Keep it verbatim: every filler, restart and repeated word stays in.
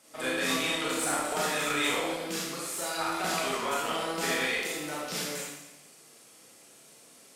Entretenimiento en San Juan del Río. Ataque Urbano T V.